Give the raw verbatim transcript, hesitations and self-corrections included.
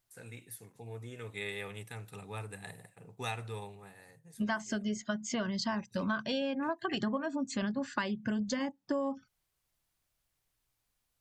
sta lì sul comodino che ogni tanto la guarda e lo guardo e ne sono Dà lieto. soddisfazione, certo, Sì. ma eh, non ho capito come funziona. Tu fai il progetto,